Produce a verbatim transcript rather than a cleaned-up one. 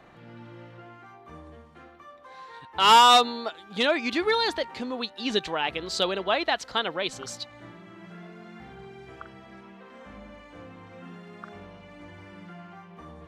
Um, you know, you do realize that Kamui is a dragon, so in a way that's kind of racist.